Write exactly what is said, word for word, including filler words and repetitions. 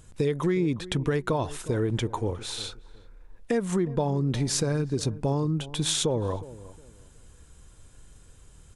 They agreed to break off their intercourse. Every bond, he said, is a bond to sorrow.